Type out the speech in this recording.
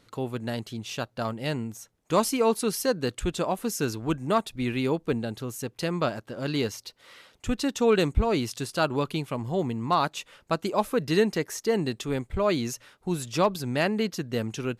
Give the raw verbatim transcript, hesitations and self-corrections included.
COVID nineteen shutdown ends. Dorsey also said that Twitter offices would not be reopened until September at the earliest. Twitter told employees to start working from home in March, but the offer didn't extend it to employees whose jobs mandated them to return